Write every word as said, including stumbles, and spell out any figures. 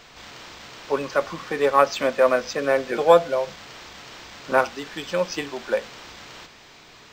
Pour l'Interpol Fédération Internationale des Droits de l'Homme. Large diffusion s'il vous plaît.